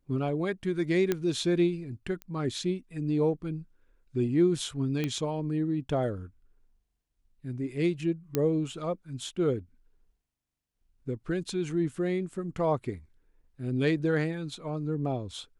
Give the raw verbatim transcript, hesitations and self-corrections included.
When I went to the gate of the city and took my seat in the open, the youths, when they saw me, retired, and the aged rose up and stood. The princes refrained from talking, and laid their hands on their mouths.